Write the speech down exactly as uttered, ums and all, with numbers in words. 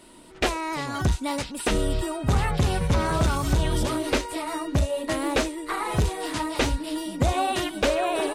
Now let me see you work it out on me. Down, baby.